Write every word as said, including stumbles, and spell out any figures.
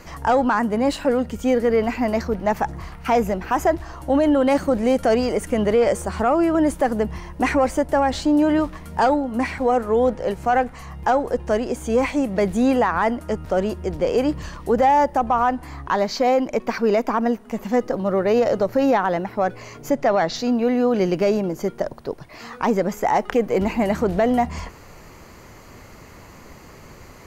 او ما عندناش حلول كتير غير ان احنا ناخد نفق حازم حسن ومنه ناخد لطريق الاسكندريه الصحراوي ونستخدم محور ستة وعشرين يوليو او محور رود الفرج او الطريق السياحي بديل عن الطريق الدائري. وده طبعا علشان التحويلات عملت كثافات مروريه اضافيه على محور ستة وعشرين يوليو للي جاي من ستة أكتوبر. عايزه بس اكد ان احنا ناخد بالنا